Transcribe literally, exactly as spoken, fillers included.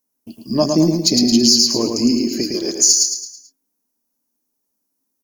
Nothing changes for the federates.